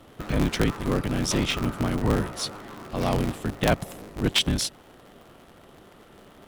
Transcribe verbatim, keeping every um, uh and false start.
penetrate the organization of my words, allowing for depth, richness,